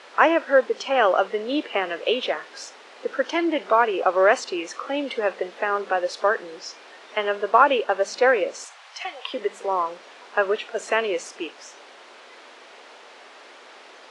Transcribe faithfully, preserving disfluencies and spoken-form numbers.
I have heard the tale of the knee-pan of Ajax. The pretended body of Orestes claimed to have been found by the Spartans, and of the body of Asterius, ten cubits long, of which Pausanias speaks.